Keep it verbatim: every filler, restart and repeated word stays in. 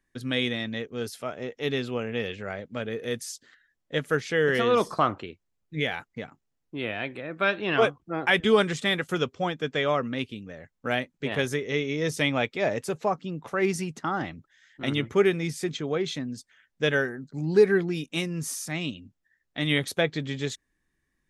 was made in. It was fu- it, it is what it is, right? But it, it's it for sure it's is a little clunky. Yeah, yeah. Yeah, I get, but you know, but uh, I do understand it for the point that they are making there, right? Because yeah. it, it is saying like, yeah, it's a fucking crazy time, mm-hmm. and you're put in these situations that are literally insane, and you're expected to just